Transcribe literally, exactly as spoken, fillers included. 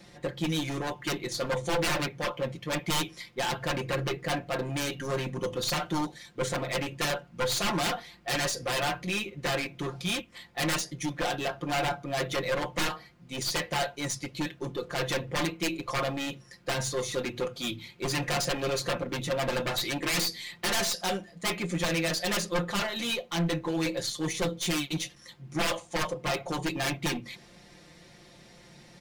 terkini European Islamophobia Report twenty twenty yang akan diterbitkan pada Mei dua ribu dua puluh satu bersama editor bersama N S Bayrakli dari Turki. N S juga adalah pengarah pengajian Eropah di SETA Institute untuk Kajian Politik, Ekonomi dan Sosial di Turki. Izinkan saya meneruskan perbincangan dalam bahasa Inggeris. N S, um, thank you for joining us. N S, we're currently undergoing a social change brought forth by COVID nineteen.